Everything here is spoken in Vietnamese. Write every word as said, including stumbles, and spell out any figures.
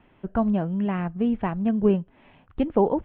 công nhận là vi phạm nhân quyền. Chính phủ Úc